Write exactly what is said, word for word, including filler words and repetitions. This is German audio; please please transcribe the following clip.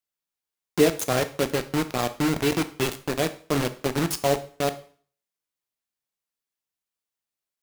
Derzeit wird der Flughafen lediglich direkt von der Provinzhauptstadt